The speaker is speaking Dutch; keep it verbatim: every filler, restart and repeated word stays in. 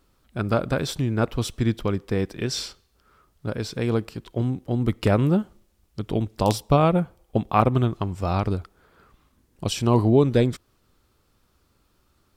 En dat, dat is nu net wat spiritualiteit is. Dat is eigenlijk het on, onbekende, het ontastbare, omarmen en aanvaarden. Als je nou gewoon denkt,